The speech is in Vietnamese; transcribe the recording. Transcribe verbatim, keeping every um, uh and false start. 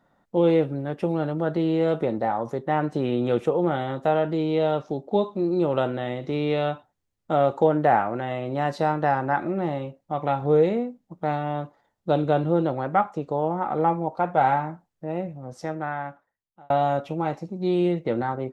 Ôi, nói chung là nếu mà đi ờ, biển đảo Việt Nam thì nhiều chỗ, mà ta đã đi ờ, Phú Quốc cũng nhiều lần này, đi ờ, ờ, Côn Đảo này, Nha Trang, Đà Nẵng này, hoặc là Huế, hoặc là gần gần hơn ở ngoài Bắc thì có Hạ Long hoặc Cát Bà. Đấy, xem là ờ, chúng mày thích đi điểm nào thì